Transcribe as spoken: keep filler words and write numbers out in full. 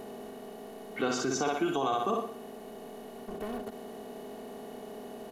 Tu placerais ça plus dans la pop?